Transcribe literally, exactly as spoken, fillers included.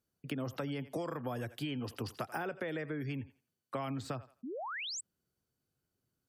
ostajien korvaa ja kiinnostusta L P-levyihin, kansa